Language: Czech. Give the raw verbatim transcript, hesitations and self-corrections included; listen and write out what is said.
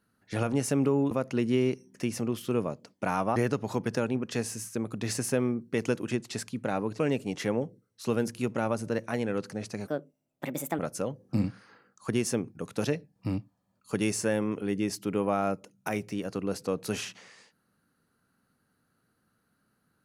Že hlavně sem jdou lidi, kteří sem jdou studovat práva. Je to pochopitelný, protože se sem, jako, když se sem pět let učit český právo, to je k ničemu. Slovenského práva se tady ani nedotkneš, tak jako proč by se tam vracel. Hmm. Chodí sem doktoři, hmm. chodí sem lidi studovat í té a tohle, což